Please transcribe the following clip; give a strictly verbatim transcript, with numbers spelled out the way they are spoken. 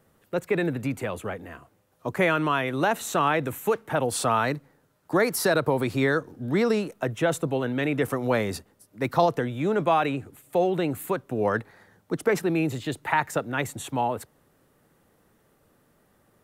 Let's get into the details right now. Okay, on my left side, the foot pedal side, great setup over here, really adjustable in many different ways. They call it their unibody folding footboard, which basically means it just packs up nice and small. It's